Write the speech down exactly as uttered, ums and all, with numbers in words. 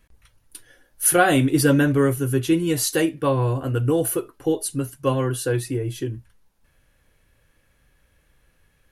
Frame is a member of the Virginia State Bar and the Norfolk-Portsmouth Bar Association.